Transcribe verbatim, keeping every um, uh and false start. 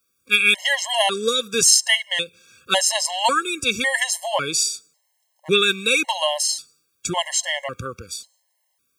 And here's why I love this statement that says, learning to hear his voice will enable us to understand our purpose.